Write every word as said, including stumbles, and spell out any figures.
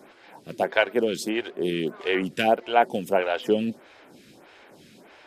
Atacar, quiero decir, eh, evitar la conflagración